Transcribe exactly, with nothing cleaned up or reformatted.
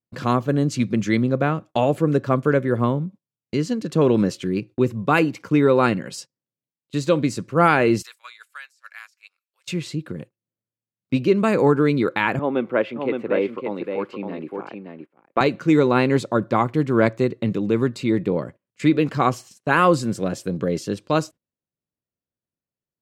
confidence you've been dreaming about, all from the comfort of your home, isn't a total mystery with Byte clear aligners. Just don't be surprised if all your friends start asking, what's your secret? Begin by ordering your at-home impression home kit impression today for kit only fourteen ninety-five. Byte clear aligners are doctor-directed and delivered to your door. Treatment costs thousands less than braces, plus